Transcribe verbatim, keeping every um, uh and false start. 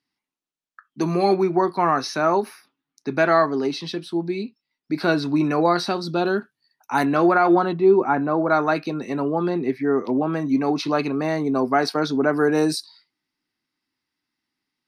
the more we work on ourselves, the better our relationships will be, because we know ourselves better. I know what I want to do. I know what I like in, in a woman. If you're a woman, you know what you like in a man, you know, vice versa, whatever it is.